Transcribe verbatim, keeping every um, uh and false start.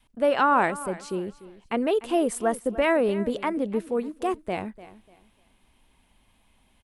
"They are," said she, "and make haste lest the burying be ended before you get there."